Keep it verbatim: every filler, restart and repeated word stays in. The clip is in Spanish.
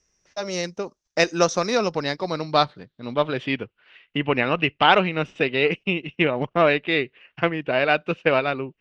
El, los sonidos los ponían como en un bafle, en un baflecito, y ponían los disparos y no sé qué, y, y vamos a ver que a mitad del acto se va la luz.